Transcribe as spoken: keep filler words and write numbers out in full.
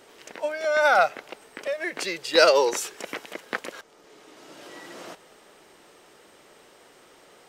Oh yeah, energy gels.